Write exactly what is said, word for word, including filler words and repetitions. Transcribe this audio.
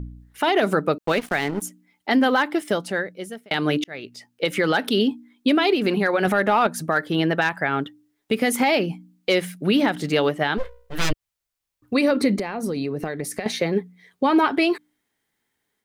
fight over book boyfriends, and the lack of filter is a family trait. If you're lucky, you might even hear one of our dogs barking in the background. Because hey, if we have to deal with them, we hope to dazzle you with our discussion while not being